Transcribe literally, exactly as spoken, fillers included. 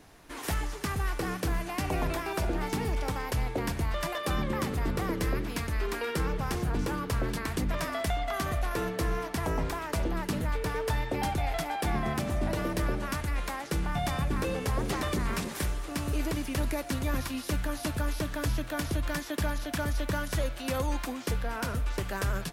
Shake on, shake on, shake on, shake on, shake on, shake on, shake on, shake on, shake your uku, shake on, shake on.